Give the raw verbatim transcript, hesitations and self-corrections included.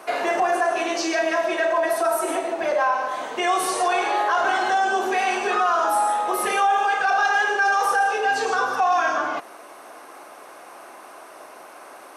Depois daquele dia, minha filha começou a se recuperar. Deus foi abrandando o vento, irmãos. O Senhor foi trabalhando na nossa vida de uma forma.